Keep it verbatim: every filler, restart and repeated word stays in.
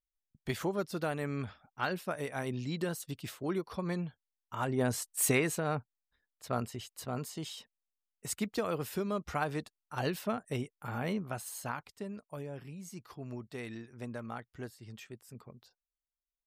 Bevor wir zu deinem Alpha A I Leaders Wikifolio kommen, alias Cäsar zwanzig zwanzig, es gibt ja eure Firma Private Alpha A I. Was sagt denn euer Risikomodell, wenn der Markt plötzlich ins Schwitzen kommt?